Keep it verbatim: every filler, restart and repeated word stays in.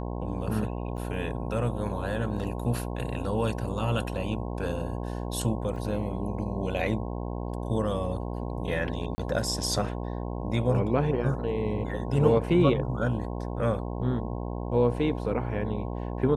هما في في درجة معينة من الكفء اللي هو يطلع لك لعيب آه، سوبر زي ما بيقولوا، ولعيب كورة يعني متأسس صح. دي برضو والله برضو يعني يعني دي هو نقطة في برضو قلت اه. مم. هو في بصراحة يعني في